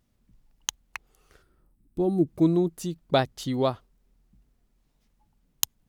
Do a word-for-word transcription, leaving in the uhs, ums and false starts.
Pomukunu ti kpaciwa.